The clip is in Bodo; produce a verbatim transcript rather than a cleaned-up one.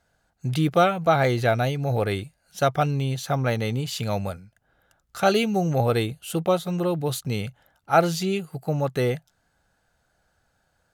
द्वीपआ बाहाय जानाय महरै जापाननि सामलायनायनि सिङावमोन, खालि मुं महरै सुभाष चंद्र बसनि आर्जी हुकुमतए।